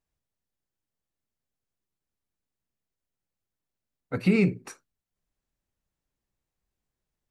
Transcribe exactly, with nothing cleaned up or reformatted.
اكيد.